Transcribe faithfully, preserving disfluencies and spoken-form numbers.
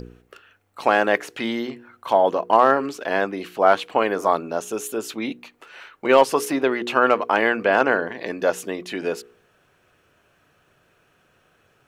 Clan X P, Call to Arms, and the Flashpoint is on Nessus this week. We also see the return of Iron Banner in Destiny two this week.